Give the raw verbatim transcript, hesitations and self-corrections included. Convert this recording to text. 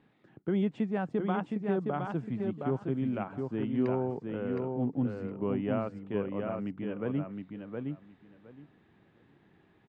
ببین یه چیزی هست، یه بحثی که بحث فیزیکی و خیلی لحظه‌ای و اون اون زیبایی است که آدم می‌بینه، ولی